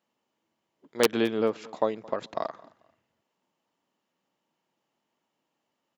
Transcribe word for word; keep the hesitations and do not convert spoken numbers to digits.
Madeline loves Coin Prata.